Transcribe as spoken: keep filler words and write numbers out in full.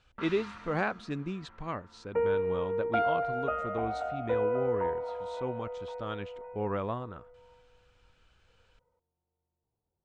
It is perhaps in these parts, said Manuel, that we ought to look for those female warriors who so much astonished Orellana.